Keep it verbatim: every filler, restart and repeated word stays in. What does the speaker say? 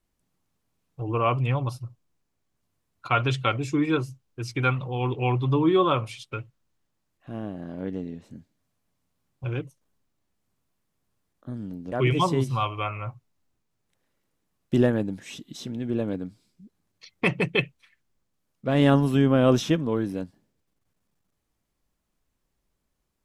Olur abi, niye olmasın? Kardeş kardeş uyuyacağız. Eskiden or orduda uyuyorlarmış işte. Ha, öyle diyorsun. Evet. Anladım. Ya bir de Uyumaz mısın şey abi benimle? bilemedim. Ş- şimdi bilemedim. Ben yalnız uyumaya alışığım da o yüzden.